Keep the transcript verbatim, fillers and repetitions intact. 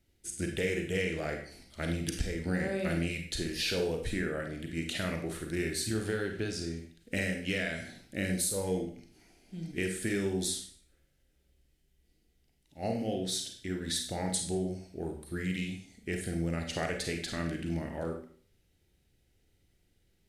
the day-to-day, like, I need to pay rent. Right. I need to show up here. I need to be accountable for this. You're very busy. And yeah. And so mm-hmm. it feels almost irresponsible or greedy if and when I try to take time to do my art.